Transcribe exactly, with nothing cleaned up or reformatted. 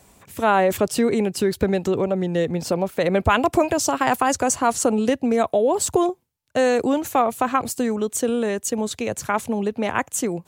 fra, fra tyve enogtyve-eksperimentet under min, min sommerferie. Men på andre punkter, så har jeg faktisk også haft sådan lidt mere overskud øh, uden for, for hamsterhjulet til, øh, til måske at træffe nogle lidt mere aktive